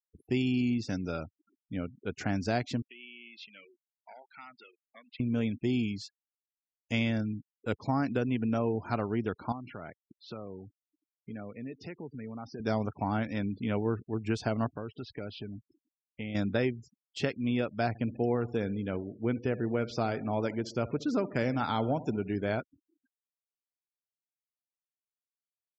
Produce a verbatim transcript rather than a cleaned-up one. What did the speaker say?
fees and the, you know, the transaction fees, you know, all kinds of umpteen million fees, and the client doesn't even know how to read their contract. So, you know, and it tickles me when I sit down with a client and, you know, we're we're just having our first discussion, and they've checked me up back and forth and, you know, went to every website and all that good stuff, which is okay, and I, I want them to do that.